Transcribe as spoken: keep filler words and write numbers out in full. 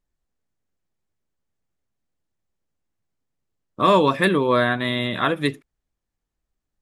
اه هو حلو يعني، عارف